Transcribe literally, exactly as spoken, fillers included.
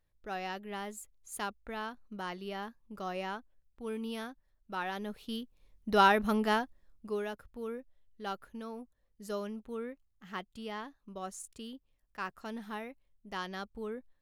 Prayagraj, Chapra, Ballia, Gaya, Purnia, Varanasi, দ্বাৰভংগা, Gorakhpur, Lucknow, Jaunpur, Hatiya, Basti, Kakhnahar, Danapur,